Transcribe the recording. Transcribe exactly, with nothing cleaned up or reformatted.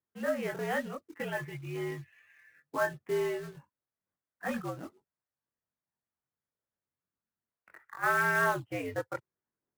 la vida real, ¿no? Porque en la serie es Walter algo, ¿no? Ah, ok, esa parte.